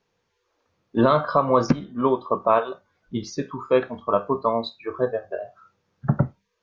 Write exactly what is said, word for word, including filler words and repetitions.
L'un cramoisi, l'autre pâle, ils s'étouffaient contre la potence du réverbère.